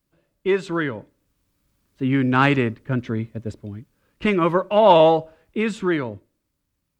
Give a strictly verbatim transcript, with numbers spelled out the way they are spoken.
Israel. It's a united country at this point. King over all Israel.